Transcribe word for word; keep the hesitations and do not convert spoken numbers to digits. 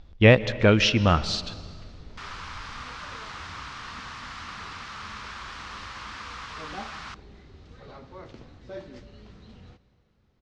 Yet go she must.